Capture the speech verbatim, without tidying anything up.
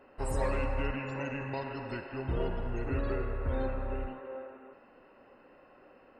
साली तेरी मेरी मंग दे क्यों मौत मेरे वे